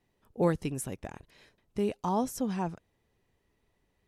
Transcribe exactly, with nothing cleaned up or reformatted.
or things like that. They also have